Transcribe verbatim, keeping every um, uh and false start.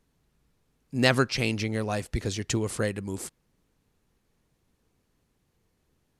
never changing your life because you're too afraid to move.